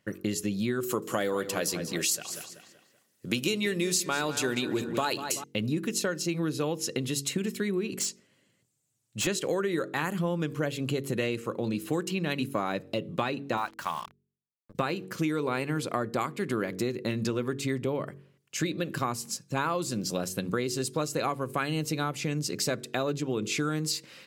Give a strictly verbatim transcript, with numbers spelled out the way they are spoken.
is the year for prioritizing yourself. Begin your new smile journey with Byte, and you could start seeing results in just two to three weeks. Just order your at-home impression kit today for only fourteen ninety-five at byte dot com. Byte clear aligners are doctor-directed and delivered to your door. Treatment costs thousands less than braces, plus they offer financing options, accept eligible insurance,